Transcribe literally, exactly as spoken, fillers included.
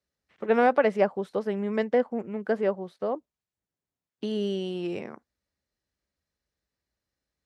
Porque no me parecía justo, o sea, en mi mente ju nunca ha sido justo. Y